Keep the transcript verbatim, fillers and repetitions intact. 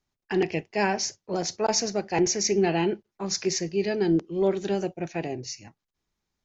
En aquest cas, les places vacants s'assignaran als qui seguiren en l'ordre de preferència.